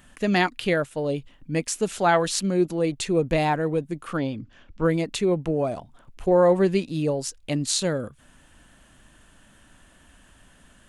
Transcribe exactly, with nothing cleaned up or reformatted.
them out carefully. Mix the flour smoothly to a batter with the cream. Bring it to a boil. Pour over the eels and serve.